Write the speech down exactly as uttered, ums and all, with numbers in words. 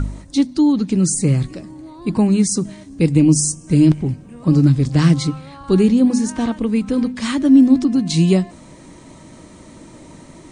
de tudo que nos cerca. E com isso, perdemos tempo, quando na verdade poderíamos estar aproveitando cada minuto do dia